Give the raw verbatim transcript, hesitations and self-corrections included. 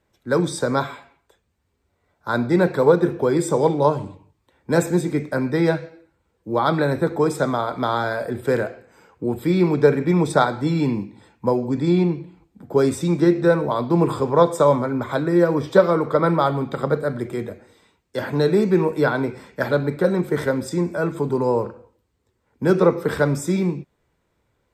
لو سمحت، عندنا كوادر كويسه والله، ناس مسكت انديه وعامله نتائج كويسه مع مع الفرق، وفي مدربين مساعدين موجودين كويسين جدا وعندهم الخبرات سواء المحليه واشتغلوا كمان مع المنتخبات قبل كده. احنا ليه بن... يعني احنا بنتكلم في خمسين ألف دولار، نضرب في خمسين